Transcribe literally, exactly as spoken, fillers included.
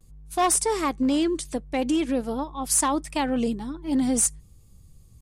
Foster had named the Pedee River of South Carolina in his